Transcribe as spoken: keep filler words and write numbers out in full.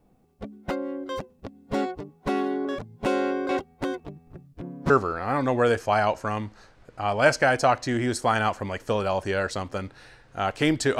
I don't know where they fly out from. Uh, last guy I talked to, he was flying out from like Philadelphia or something. Uh, came to